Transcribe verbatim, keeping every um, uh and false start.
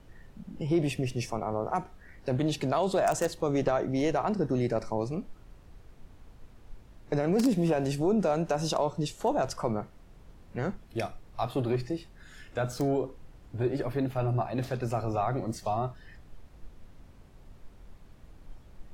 hebe ich mich nicht von anderen ab. Dann bin ich genauso ersetzbar wie, da, wie jeder andere Dulli da draußen. Und dann muss ich mich ja nicht wundern, dass ich auch nicht vorwärts komme. Ne? Ja, absolut richtig. Dazu will ich auf jeden Fall nochmal eine fette Sache sagen, und zwar,